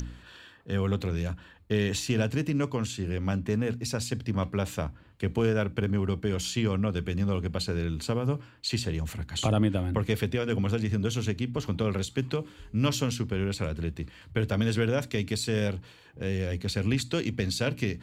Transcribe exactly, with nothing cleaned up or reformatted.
eh, o el otro día. Eh, si el Atleti no consigue mantener esa séptima plaza que puede dar premio europeo sí o no, dependiendo de lo que pase del sábado, sí sería un fracaso. Para mí también. Porque efectivamente, como estás diciendo, esos equipos, con todo el respeto, no son superiores al Atleti. Pero también es verdad que hay que ser, eh, hay que ser listo y pensar que